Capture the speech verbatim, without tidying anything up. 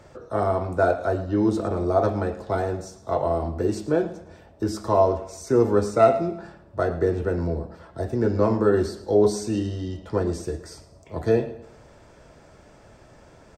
um, that I use on a lot of my clients' um, basement is called Silver Satin by Benjamin Moore. I think the number is O C twenty-six, okay?